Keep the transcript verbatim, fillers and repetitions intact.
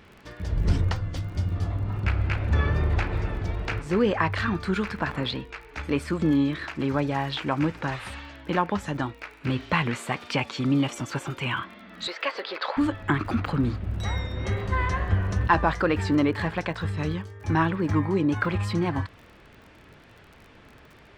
Zoé et Accra ont toujours tout partagé. Les souvenirs, les voyages, leurs mots de passe et leurs brosses à dents. Mais pas le sac Jackie mille neuf cent soixante et un. Jusqu'à ce qu'ils trouvent un compromis. À part collectionner les trèfles à quatre feuilles, Marlou et Gogo aimaient collectionner avant